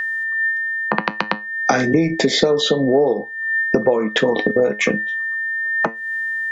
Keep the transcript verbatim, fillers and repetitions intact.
"I need to sell some wool," the boy told the merchant.